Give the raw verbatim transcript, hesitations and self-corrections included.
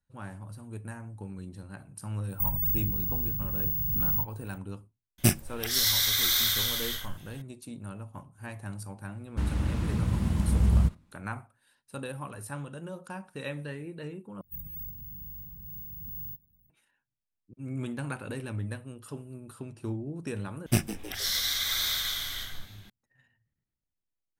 ngoài họ sang Việt Nam của mình chẳng hạn, xong rồi họ tìm một cái công việc nào đấy mà họ có thể làm được, sau đấy thì họ có thể sinh sống ở đây khoảng đấy như chị nói là khoảng hai tháng sáu tháng, nhưng mà chẳng em thấy là họ sống khoảng cả năm, sau đấy họ lại sang một đất nước khác, thì em thấy đấy cũng là mình đang đặt ở đây là mình đang không không thiếu tiền lắm rồi.